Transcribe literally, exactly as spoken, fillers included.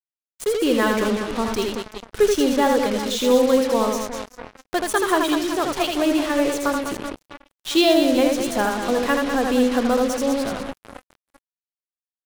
Cynthia now joined the party, pretty and elegant as she always was, but somehow she did not take Lady Harriet's fancy. She only noticed her on account of her being her mother's daughter.